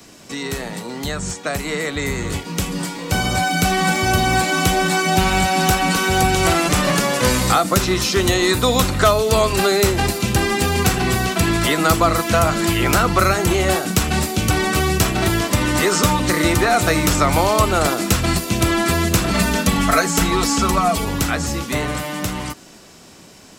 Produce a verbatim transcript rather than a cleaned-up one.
Не старели. А по Чечне идут колонны, и на бортах, и на броне везут ребята из ОМОНа Россию славу о себе.